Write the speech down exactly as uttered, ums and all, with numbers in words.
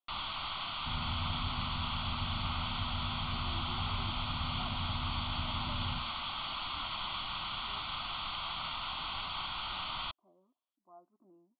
Chaos, Wild with Me,